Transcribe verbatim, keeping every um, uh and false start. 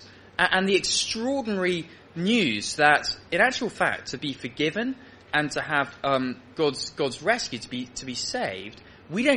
and the extraordinary news that, in actual fact, to be forgiven and to have um, God's God's rescue, to be to be saved, we don't